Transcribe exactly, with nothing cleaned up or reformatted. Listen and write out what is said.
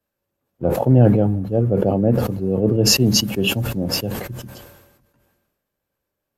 La Première Guerre mondiale va permettre de redresser une situation financière critique.